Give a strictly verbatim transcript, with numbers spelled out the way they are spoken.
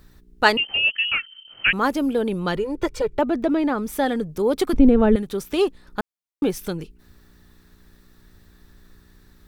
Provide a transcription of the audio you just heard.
పని సమాజంలోని మరింత చట్టబద్ధమైన అంశాలను దోచుకు తినేవాళ్ళను చూస్తే అసహ్యం వేస్తుంది.